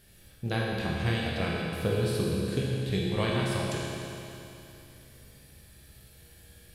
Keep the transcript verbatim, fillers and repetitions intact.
นั่นทำให้อัตราเงินเฟ้อสูงขึ้นถึงร้อยละ สอง